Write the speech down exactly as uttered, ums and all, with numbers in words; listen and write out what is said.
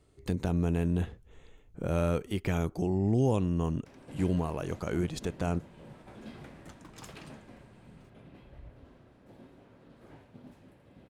tämmöinen ö, ikään kuin luonnon jumala, joka yhdistetään